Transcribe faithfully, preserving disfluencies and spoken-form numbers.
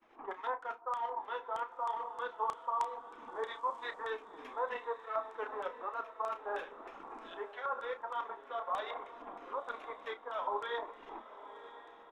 कि मैं करता हूँ, मैं जानता हूँ, मैं सोचता हूँ, मेरी बुद्धि है, मैंने ये प्राप्त कर लिया, गलत बात है। शिक्षा देखना मिलता भाई, रुद्र की टीका हो गए।